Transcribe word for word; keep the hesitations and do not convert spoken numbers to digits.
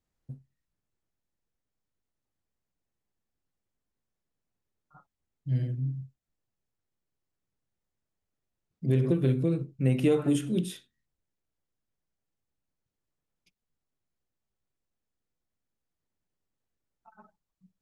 हम्म। बिल्कुल बिल्कुल। नेकिया पूछ पूछ।